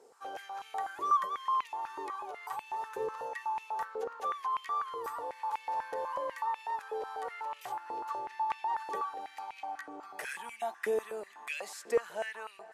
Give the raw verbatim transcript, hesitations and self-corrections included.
करुणा करो कष्ट हरो